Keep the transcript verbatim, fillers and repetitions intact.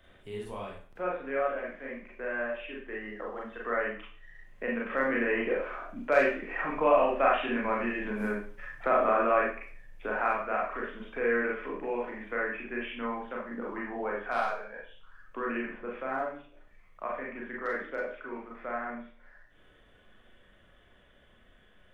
Here's why. Personally, I don't think there should be a winter break in the Premier League. Basically, I'm quite old-fashioned in my views, and the fact that I like to have that Christmas period of football, I think it's very traditional, something that we've always had, and it's brilliant for the fans. I think it's a great spectacle for fans.